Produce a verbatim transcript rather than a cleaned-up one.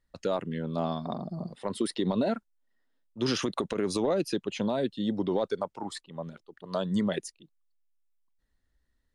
армію на французький манер, дуже швидко перевзуваються і починають її будувати на прусський манер, тобто на німецький.